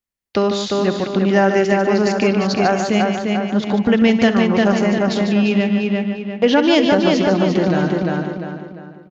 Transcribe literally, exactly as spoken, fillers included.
de oportunidades, de cosas que nos hacen, nos complementan o nos hacen asumir herramientas, básicamente.